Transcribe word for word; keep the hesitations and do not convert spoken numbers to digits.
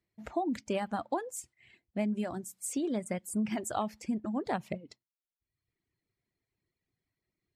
Punkt, der bei uns, wenn wir uns Ziele setzen, ganz oft hinten runterfällt.